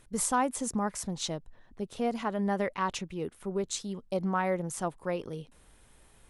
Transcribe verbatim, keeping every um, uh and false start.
Besides his marksmanship, the kid had another attribute for which he admired himself greatly.